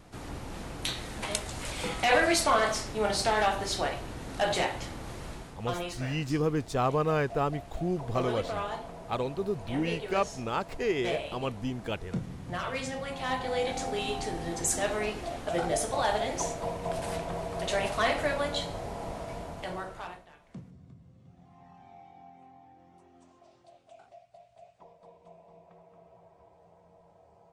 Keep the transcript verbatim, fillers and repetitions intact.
Every response, you want to start off this way. Object. আমার স্ত্রী যেভাবে চা বানায় তা আমি খুব ভালোবাসি, আর অন্তত দুই কাপ না খেয়ে আমার দিন কাটে না। Not reasonably calculated to lead to the discovery of admissible evidence, attorney-client privilege, and work product doctrine.